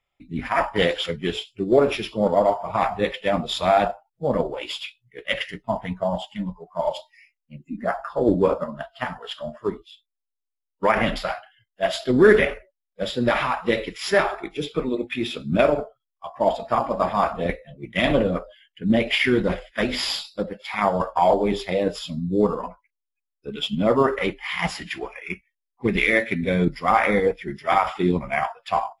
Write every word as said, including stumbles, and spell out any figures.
The hot decks are just, the water's just going right off the hot decks down the side. What a waste. Extra pumping costs, chemical costs. And if you've got cold weather on that tower, it's going to freeze. Right-hand side. That's the rear deck. That's in the hot deck itself. We just put a little piece of metal across the top of the hot deck, and we dam it up to make sure the face of the tower always has some water on it. That there's never a passageway where the air can go dry air through dry field and out the top.